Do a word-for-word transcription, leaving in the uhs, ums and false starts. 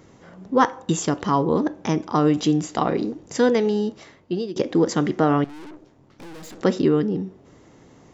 What is your power and origin story? So let me, you need to get two words from people around you and your superhero name.